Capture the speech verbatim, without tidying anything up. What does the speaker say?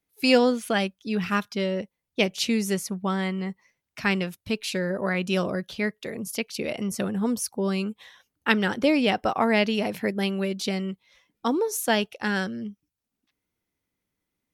feels like you have to, yeah, choose this one kind of picture or ideal or character and stick to it. And so in homeschooling, I'm not there yet, but already I've heard language and almost like, um,